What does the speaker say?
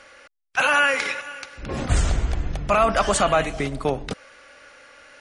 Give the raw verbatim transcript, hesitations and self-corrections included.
Ay! Proud ako sa body pain ko.